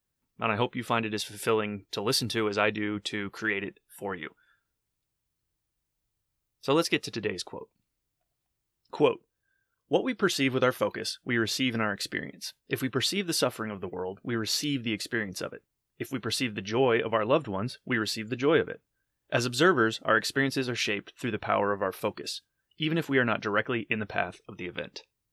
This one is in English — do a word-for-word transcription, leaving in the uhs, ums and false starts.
And I hope you find it as fulfilling to listen to as I do to create it for you. So let's get to today's quote. Quote, "What we perceive with our focus, we receive in our experience. If we perceive the suffering of the world, we receive the experience of it. If we perceive the joy of our loved ones, we receive the joy of it. As observers, our experiences are shaped through the power of our focus, even if we are not directly in the path of the event."